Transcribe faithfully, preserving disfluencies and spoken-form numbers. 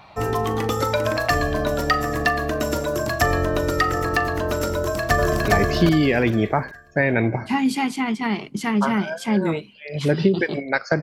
หลายที่อะไรอย่างงี้ปะใช่นั้นปะใช่ใช่ใช่ใช่ใช่ใช่ใช่เลยแล้วที่เป็นนักแส